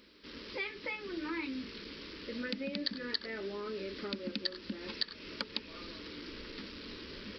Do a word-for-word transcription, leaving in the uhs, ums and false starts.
Same thing with mine. If my video's not that long, it probably uploads fast.